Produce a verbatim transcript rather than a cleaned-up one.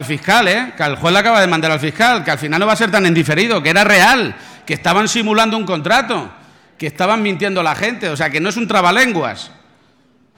fiscal, ¿eh? Que el juez le acaba de mandar al fiscal, que al final no va a ser tan indiferido, que era real, que estaban simulando un contrato, que estaban mintiendo a la gente, o sea, que no es un trabalenguas.